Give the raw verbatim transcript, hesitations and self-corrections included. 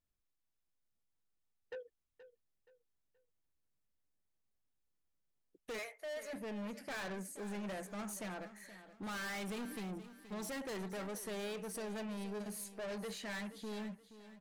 Certeza, foi muito caro os os ingressos, nossa senhora. Mas, enfim, com certeza, para você e para seus amigos, pode deixar que